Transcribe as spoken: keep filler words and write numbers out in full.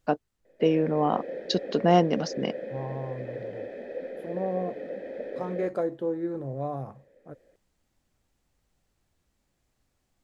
かっていうのは、ちょっと悩んでますね。ああ、なるほど。その歓迎会というのは、